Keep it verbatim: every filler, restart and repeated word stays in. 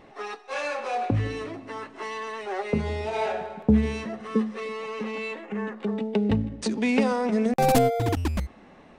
To be young and